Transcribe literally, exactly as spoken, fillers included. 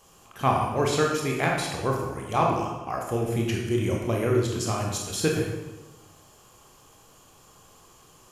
Come or search the App Store for Yabla. Our full-featured video player is designed specifically